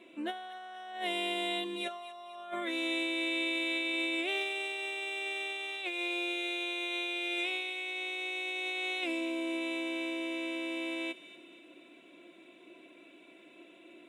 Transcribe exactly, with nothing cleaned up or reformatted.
in your